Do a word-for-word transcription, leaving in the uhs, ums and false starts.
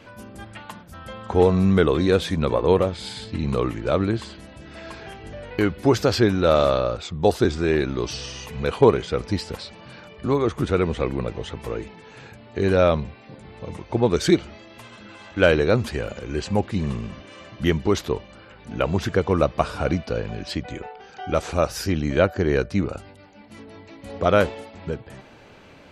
con melodías innovadoras, inolvidables, eh, puestas en las voces de los mejores artistas. Luego escucharemos alguna cosa por ahí. Era, ¿cómo decir? La elegancia, el smoking bien puesto, la música con la pajarita en el sitio, la facilidad creativa. Para...